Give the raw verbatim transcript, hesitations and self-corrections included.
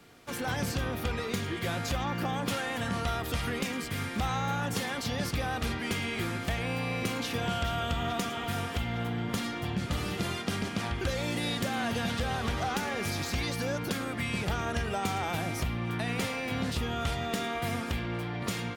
Like symphony, we got chalk rain and lobster creams. My attention's got to be an angel. Lady Di got diamond eyes, she sees the truth behind the lies. Angel.